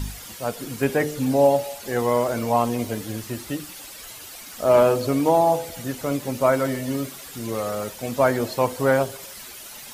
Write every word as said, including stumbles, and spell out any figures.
that detects more error and warnings than G C C. Uh, the more different compiler you use to uh, compile your software,